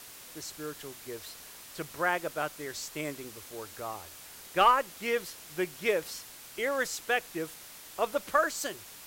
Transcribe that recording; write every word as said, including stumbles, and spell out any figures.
the spiritual gifts to brag about their standing before God. God gives the gifts irrespective of the person.